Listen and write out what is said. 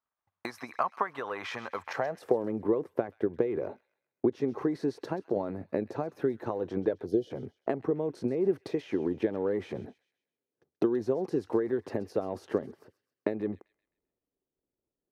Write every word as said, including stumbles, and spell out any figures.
is the upregulation of transforming growth factor beta, which increases type one and type three collagen deposition and promotes native tissue regeneration. The result is greater tensile strength and improved